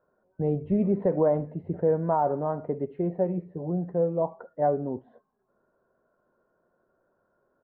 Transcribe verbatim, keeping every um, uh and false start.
Nei giri seguenti si fermarono anche De Cesaris, Winkelhock e Arnoux.